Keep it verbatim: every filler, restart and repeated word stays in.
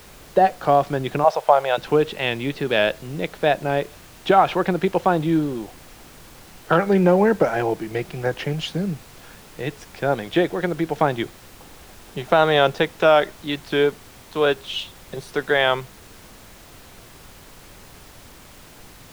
that Kaufman. You can also find me on Twitch and YouTube at Nick Fat Knight. Josh, where can the people find you? Currently nowhere, but I will be making that change soon. It's coming. Jake, where can the people find you? You can find me on TikTok, YouTube, Twitch, Instagram.